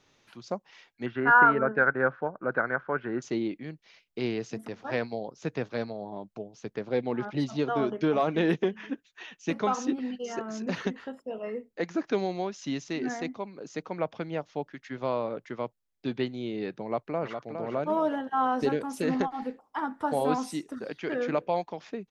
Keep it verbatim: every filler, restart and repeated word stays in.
tout ça. Mais j'ai Ah, essayé la ouais. dernière fois. La dernière fois, j'ai essayé une et c'était Ouais. vraiment, c'était vraiment bon. C'était vraiment le Ah, plaisir de, j'adore les de l'année. pastèques. C'est C'est comme si, parmi mes, c'est- euh, c'est- mes fruits préférés. exactement moi aussi. C'est, c'est Ouais. comme, c'est comme la première fois que tu vas, tu vas te baigner dans la plage pendant l'année. Oh là là, C'est le, j'attends ce c'est, moment avec moi impatience. aussi. Tu, tu l'as pas encore fait?